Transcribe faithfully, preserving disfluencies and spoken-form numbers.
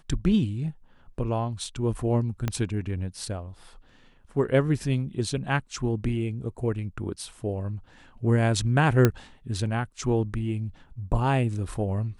To be belongs to a form considered in itself, for everything is an actual being according to its form, whereas matter is an actual being by the form,